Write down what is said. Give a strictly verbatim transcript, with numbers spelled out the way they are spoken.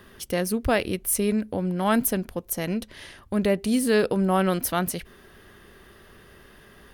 der Super E zehn um neunzehn Prozent und der Diesel um neunundzwanzig Prozent.